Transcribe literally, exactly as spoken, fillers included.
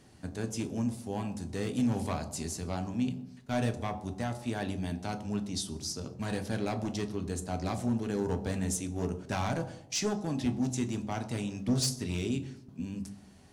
un fond de inovație se va numi, care va putea fi alimentat multisursă. Mă refer la bugetul de stat, la fonduri europene, sigur, dar și o contribuție din partea industriei